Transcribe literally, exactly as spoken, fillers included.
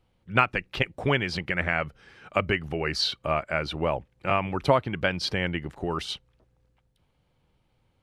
Not that Quinn isn't going to have a big voice uh, as well. Um, we're talking to Ben Standig, of course.